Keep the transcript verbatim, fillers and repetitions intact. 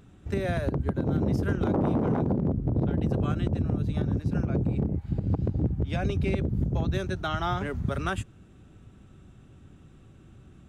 ਤੇ ਜਿਹੜਾ ਨਾ ਨਿਸਰਨ ਲੱਗ ਗਈ ਕਣਕ ਸਾਡੀ ਜ਼ਬਾਨ 'ਚ ਤੈਨੂੰ ਅਸੀਂ ਆਨੇ ਨਿਸਰਨ ਲੱਗ ਗਈ, ਯਾਨੀ ਕਿ ਪੌਦਿਆਂ ਤੇ ਦਾਣਾ ਵਰਨਾ